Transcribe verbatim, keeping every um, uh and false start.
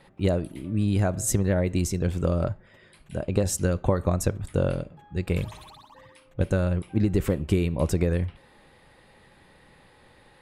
yeah, we have similarities in terms of the, the I guess the core concept of the the game, but a really different game altogether.